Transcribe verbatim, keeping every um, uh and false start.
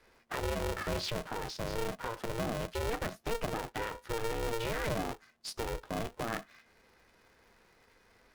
and you increase your costs and your profitability. If you never think about that from a managerial standpoint, where